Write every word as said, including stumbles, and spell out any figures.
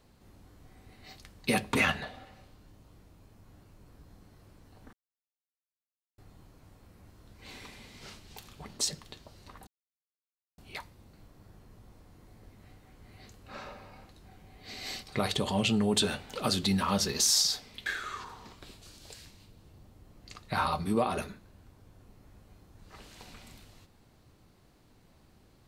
Erdbeeren. Und Zimt. Ja. Leichte Orangennote. Also die Nase ist erhaben über allem.